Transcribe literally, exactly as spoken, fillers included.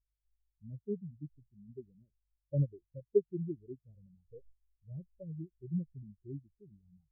மசூதி இடிப்புக்கு முந்தைய நாள் தனது சர்ச்சைக்குரிய உரை காரணமாக வாஜ்பாய் பொதுமக்களின் கேள்விக்கு உள்ளானார்.